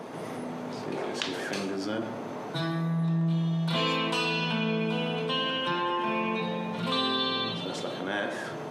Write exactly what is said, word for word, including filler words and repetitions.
See if there's some fingers there. So that's like an F.